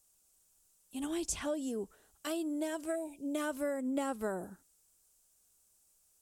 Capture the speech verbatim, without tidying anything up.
You know, I tell you, I never, never, never